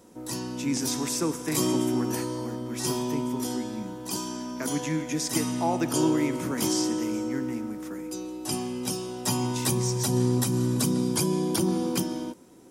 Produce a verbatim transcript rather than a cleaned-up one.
Jesus, we're so thankful for that, Lord. We're so thankful for you. God, would you just get all the glory and praise today? In your name we pray. In Jesus' name.